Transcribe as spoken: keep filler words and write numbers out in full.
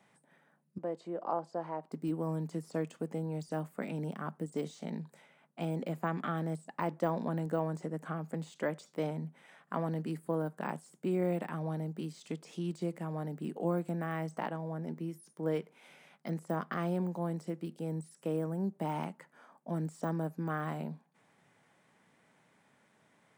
But you also have to be willing to search within yourself for any opposition. And if I'm honest, I don't want to go into the conference stretched thin. I want to be full of God's Spirit. I want to be strategic. I want to be organized. I don't want to be split. And so I am going to begin scaling back on some of my